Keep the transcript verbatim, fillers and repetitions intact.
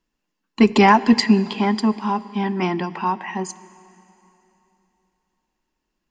The gap between cantopop and mandopop has